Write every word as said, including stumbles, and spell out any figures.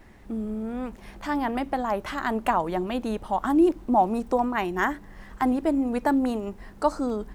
อืมถ้างั้นไม่เป็นไรถ้าอันเก่ายังไม่ดีพออันนี้หมอมีตัวใหม่นะอันนี้เป็นวิตามินก็คือ